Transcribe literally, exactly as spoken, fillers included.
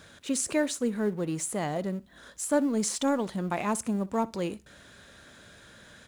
She scarcely heard what he said, and suddenly startled him by asking abruptly,